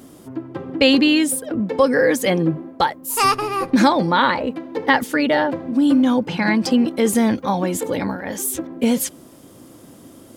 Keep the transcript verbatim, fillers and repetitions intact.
Babies, boogers, and butts. Oh my. At Frida, we know parenting isn't always glamorous. It's